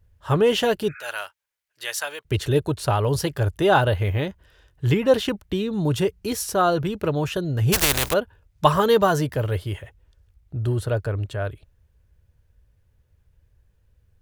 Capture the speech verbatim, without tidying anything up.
हमेशा की तरह, जैसा वे पिछले कुछ सालों से करते आ रहे हैं, लीडरशिप टीम मुझे इस साल भी प्रमोशन नहीं देने पर बहानेबाज़ी कर रही है। दूसरा कर्मचारी